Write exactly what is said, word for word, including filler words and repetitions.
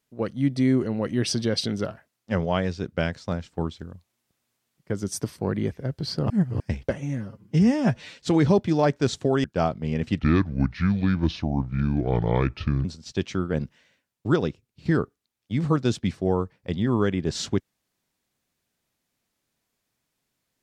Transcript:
what you do and what your suggestions are. And why is it backslash four zero? Because it's the fortieth episode. Right. Bam. Yeah. So we hope you like this forty dot me. And if you did, would you leave us a review on iTunes and Stitcher? And really, here, you've heard this before and you're ready to switch.